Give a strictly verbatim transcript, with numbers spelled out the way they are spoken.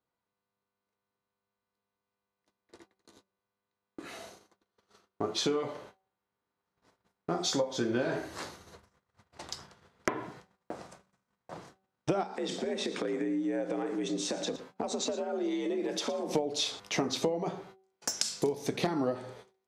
Right, so that slots in there. That is basically the, uh, the night vision setup. As I said earlier, you need a twelve volt transformer. Both the camera